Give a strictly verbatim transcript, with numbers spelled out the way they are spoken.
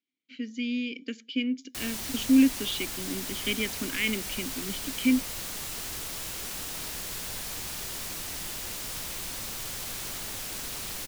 für sie, das Kind, äh, zur Schule zu schicken. Und ich rede jetzt von einem Kind und nicht die Kind